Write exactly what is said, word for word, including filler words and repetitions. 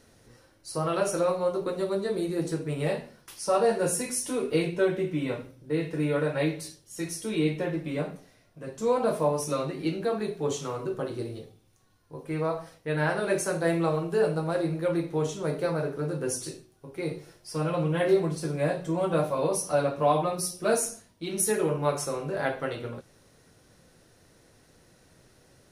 So அதனால சிலவங்க வந்து கொஞ்சம் கொஞ்சம் மீதி வச்சிருப்பீங்க. சோ அத இந்த six to eight thirty p m day three ஓட night six to eight thirty p m இந்த two and a half ஹவர்ஸ்ல வந்து இன்கம்ப்ளீட் போர்ஷனை வந்து படிக்கிறீங்க. ஓகேவா? ஏன்னா ஆனுவல் எக்ஸாம் டைம்ல வந்து அந்த மாதிரி இன்கம்ப்ளீட் போர்ஷன் வைக்காம இருக்கிறது பெஸ்ட். ஓகே, சோ அதனால முன்னாடியே முடிச்சிருங்க. two and a half hours அதுல problems plus inside one marks வந்து ஆட் பண்ணிக்கணும்.